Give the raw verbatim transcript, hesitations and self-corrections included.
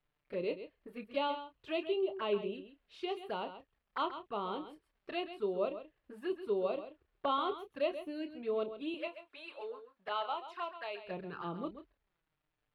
کٔرِتھ زِ کیٛاہ ٹریکنگ آٮٔۍ ڈی شےٚ سَتھ اکھ پانٛژھ ترٛےٚ ژور زٕ ژور پانٛژھ ترٛےٚ سۭتۍ میون ایی ایف پی او داواہ چھا طے کَرنہٕ آمُت؟